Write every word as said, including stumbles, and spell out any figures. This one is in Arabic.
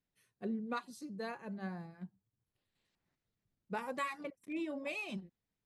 المحشي ده انا بقعد اعمل فيه يومين.